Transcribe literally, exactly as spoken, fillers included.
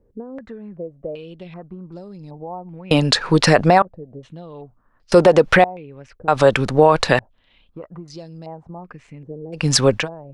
Now, during this day, there had been blowing a warm wind, which had melted the snow, so that the prairie was covered with water. Yet these young men's moccasins and leggings were dry.